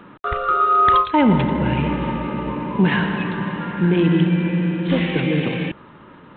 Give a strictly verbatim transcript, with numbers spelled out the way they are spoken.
I won't bite. Well, maybe just a little.